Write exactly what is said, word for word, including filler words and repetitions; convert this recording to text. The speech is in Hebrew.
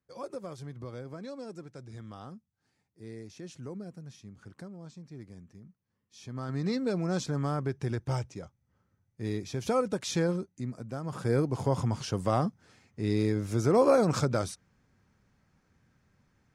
עוד דבר שמתברר, ואני אומר את זה בתדהמה, שיש לא מעט אנשים, חלקם ממש אינטליגנטים, שמאמינים באמונה שלמה בטלפתיה. שאפשר לתקשר עם אדם אחר בכוח המחשבה, וזה לא רעיון חדש.